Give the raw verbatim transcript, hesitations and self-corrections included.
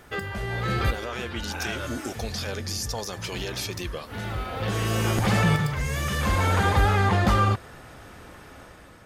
La variabilité ou au contraire l'existence d'un pluriel fait débat.